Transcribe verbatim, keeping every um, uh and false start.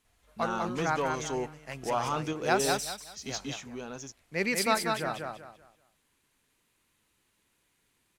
on, Nah, on Miss trap Dawn, so anxiety. will I handle Yes? uh, Yes? is- Yeah. issue and that's Maybe it's Maybe not it's your not your job. job.